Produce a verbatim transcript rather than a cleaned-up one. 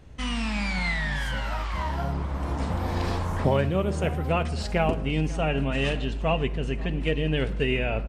Well, I noticed I forgot to scout the inside of my edges, probably because I couldn't get in there with the uh,